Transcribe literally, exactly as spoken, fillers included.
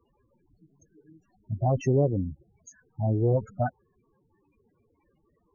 About eleven, I walked back